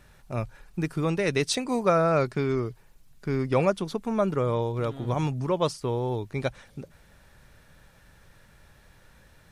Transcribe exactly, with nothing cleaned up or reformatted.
어, 근데 그건데 내 친구가 그, 그 영화 쪽 소품 만들어요. 그래갖고 음. 한번 물어봤어. 그러니까